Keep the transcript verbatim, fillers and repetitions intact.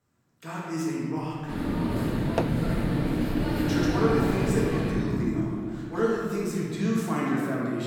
God is a rock. Church, what are the things that you do, Leo? What are the things you do find your foundation?